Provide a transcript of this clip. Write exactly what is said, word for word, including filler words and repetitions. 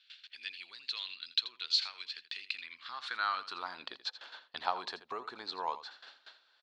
And then he went on and told us how it had taken him half an hour to land it, and how it had broken his rod.